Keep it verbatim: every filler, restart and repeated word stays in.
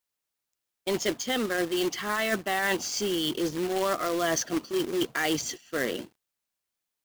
In September, the entire Barents Sea is more or less completely ice-free.